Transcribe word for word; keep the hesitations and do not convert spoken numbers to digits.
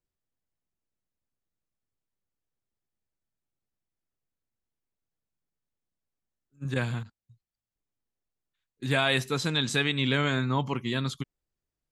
Ya, ya estás en el Seven eleven, ¿no? Porque ya no escuchas.